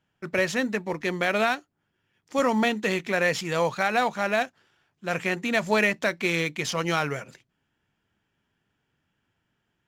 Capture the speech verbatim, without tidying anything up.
el presente, porque en verdad fueron mentes esclarecidas. Ojalá, ojalá la Argentina fuera esta que, que soñó Alberdi.